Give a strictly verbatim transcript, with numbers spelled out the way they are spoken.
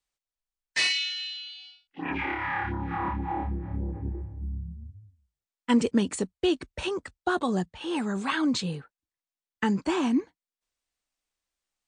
And it makes a big pink bubble appear around you. And then